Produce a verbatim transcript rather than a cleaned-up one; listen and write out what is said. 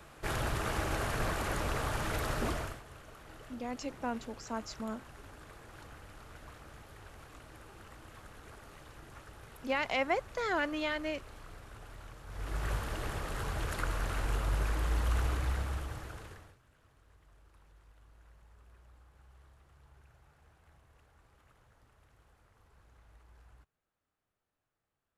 Gerçekten çok saçma. Ya evet de hani yani